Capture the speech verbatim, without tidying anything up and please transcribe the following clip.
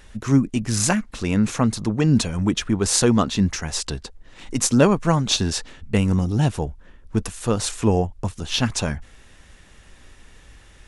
grew exactly in front of the window in which we were so much interested, its lower branches being on a level with the first floor of the chateau.